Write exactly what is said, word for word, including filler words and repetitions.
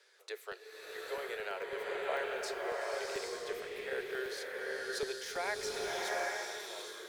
different, you're going in and out of different environments, you're communicating with different characters. So the tracks in these